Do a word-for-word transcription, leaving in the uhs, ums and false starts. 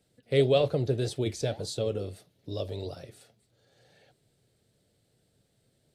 Hey, welcome to this week's episode of Loving Life.